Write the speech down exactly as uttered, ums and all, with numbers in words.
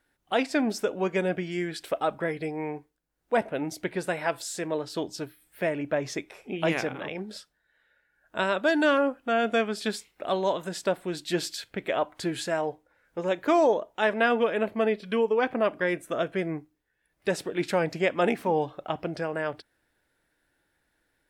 items that were going to be used for upgrading weapons because they have similar sorts of fairly basic yeah. item names. Uh, but no, no, there was just, a lot of this stuff was just pick it up to sell. I was like, cool, I've now got enough money to do all the weapon upgrades that I've been desperately trying to get money for up until now.